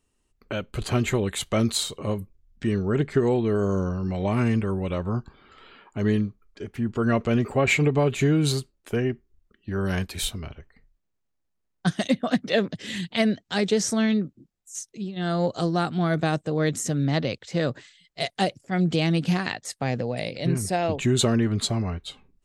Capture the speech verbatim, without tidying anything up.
at potential expense of being ridiculed or maligned or whatever. I mean, if you bring up any question about Jews, they you're anti-Semitic. And I just learned, you know, a lot more about the word Semitic too, uh, from Danny Katz, by the way. And yeah, so Jews aren't even Semites.